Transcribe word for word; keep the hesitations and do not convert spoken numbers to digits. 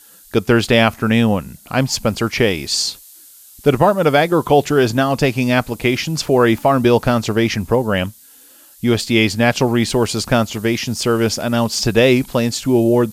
Good Thursday afternoon. I'm Spencer Chase. The Department of Agriculture is now taking applications for a Farm Bill conservation program. U S D A's Natural Resources Conservation Service announced today plans to award